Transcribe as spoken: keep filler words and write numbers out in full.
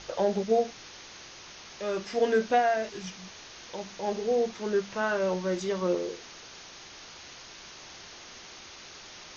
En gros, euh, pour ne pas, en, en gros, pour ne pas, euh, on va dire, euh,